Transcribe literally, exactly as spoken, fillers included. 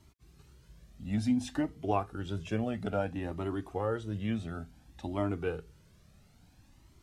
Using script blockers is generally a good idea, but it requires the user to learn a bit.